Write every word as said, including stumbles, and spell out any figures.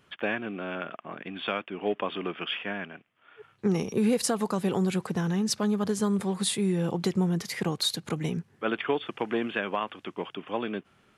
stenen uh, in Zuid-Europa zullen verschijnen. Nee, u heeft zelf ook al veel onderzoek gedaan hè, in Spanje. Wat is dan volgens u uh, op dit moment het grootste probleem? Wel, het grootste probleem zijn watertekorten, vooral in het